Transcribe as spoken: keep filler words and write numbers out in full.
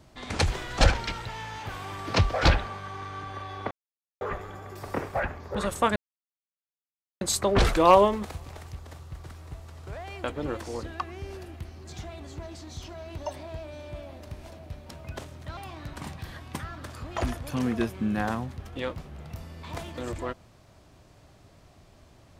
There's a fucking stole golem. I've been recording. You tell me this now? Yep. Been recording.